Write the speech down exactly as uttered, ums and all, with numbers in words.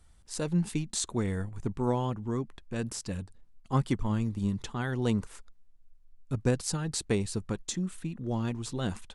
seven feet square with a broad roped bedstead occupying the entire length. A bedside space of but two feet wide was left,